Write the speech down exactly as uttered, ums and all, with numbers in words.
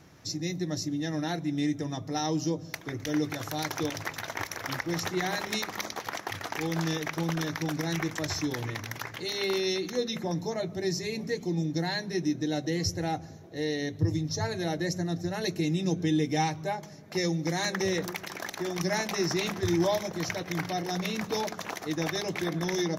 Il presidente Massimiliano Nardi merita un applauso per quello che ha fatto in questi anni con, con, con grande passione. E io dico ancora al presente con un grande di, della destra eh, provinciale, della destra nazionale, che è Nino Pellegata, che è un grande, che è un grande esempio di uomo che è stato in Parlamento e davvero per noi